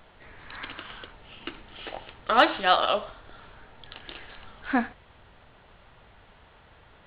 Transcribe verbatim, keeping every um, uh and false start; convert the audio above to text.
I like yellow. Huh.